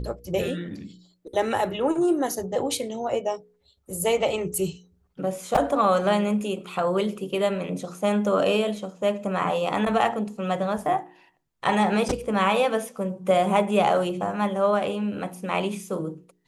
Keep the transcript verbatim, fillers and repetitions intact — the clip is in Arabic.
بتوع ابتدائي مم. لما قابلوني ما صدقوش ان هو ايه ده، ازاي ده انتي. بس شاطرة والله ان انتي تحولتي كده من شخصية انطوائية لشخصية اجتماعية. انا بقى كنت في المدرسة، انا ماشي اجتماعية بس كنت هادية قوي، فاهمة اللي هو ايه، ما تسمعليش صوت.